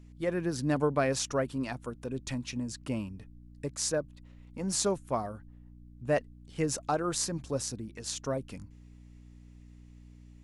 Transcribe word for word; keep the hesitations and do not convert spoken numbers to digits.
Yet it is never by a striking effort that attention is gained, except insofar that his utter simplicity is striking.